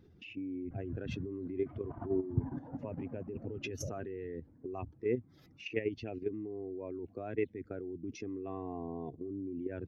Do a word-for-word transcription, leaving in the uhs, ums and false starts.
și a intrat și domnul director cu fabrica de procesare lapte și aici avem o alocare pe care o ducem la un miliard